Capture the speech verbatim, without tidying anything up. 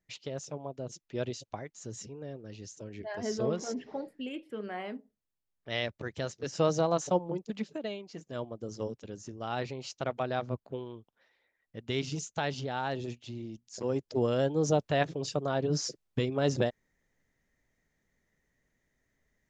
Acho que essa é uma das piores partes, assim, né, na gestão de É a resolução pessoas. de conflito, né? É, porque as pessoas, elas são muito diferentes, né, uma das outras. E lá a gente trabalhava com, é, desde estagiários de dezoito anos até funcionários bem mais velhos.